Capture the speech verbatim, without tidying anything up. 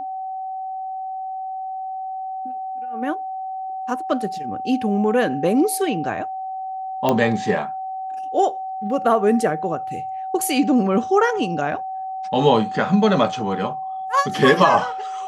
그, 그러면 다섯 번째 질문. 이 동물은 맹수인가요? 어, 맹수야. 어? 뭐, 나 왠지 알 것 같아. 혹시 이 동물 호랑이인가요? 어머, 이렇게 한 번에 맞춰버려? 대박.